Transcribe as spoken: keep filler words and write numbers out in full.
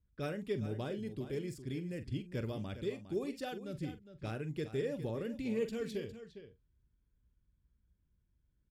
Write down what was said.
કારણ કે મોબાઈલની તૂટેલી સ્ક્રીનને ઠીક કરવા માટે કોઈ ચાર્જ નથી, કારણ કે તે વોરંટી હેઠળ છે.